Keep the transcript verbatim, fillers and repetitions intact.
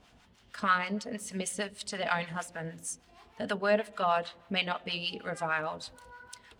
kind and submissive to their own husbands, that the word of God may not be reviled.